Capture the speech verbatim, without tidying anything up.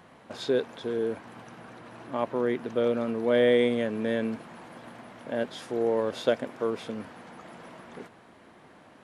sit to operate the boat on the way, and then that's for second person